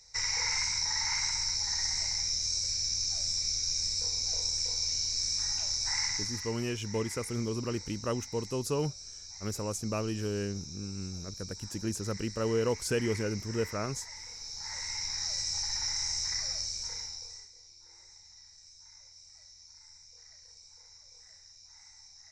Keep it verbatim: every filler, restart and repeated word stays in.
Keď si spomenieš Borisa, s ktorým sme rozobrali prípravu športovcov, a my sa vlastne bavili, že mm, napríklad taký cyklista sa pripravuje rok seriózne na ten Tour de France.